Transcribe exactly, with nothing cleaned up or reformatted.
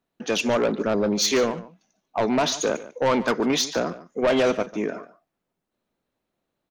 que es moren durant la missió, el màster o antagonista guanya la partida.